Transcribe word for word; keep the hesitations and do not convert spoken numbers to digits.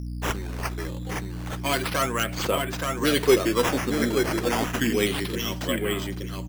Alright, it's time to wrap this up. Really quickly, let's listen to really quickly. Let's see ways you can help. Ways you can help.